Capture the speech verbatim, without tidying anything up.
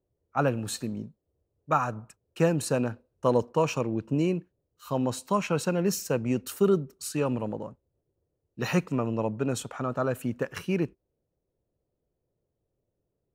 على المسلمين بعد كام سنة؟ تلتاشر واتنين خمستاشر سنة لسه بيتفرض صيام رمضان لحكمة من ربنا سبحانه وتعالى في تأخير